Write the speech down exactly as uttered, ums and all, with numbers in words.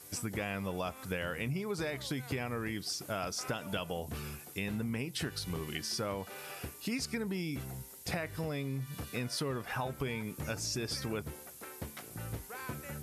is the guy on the left there, and he was actually Keanu Reeves' uh, stunt double in the Matrix movies. So he's going to be tackling and sort of helping assist with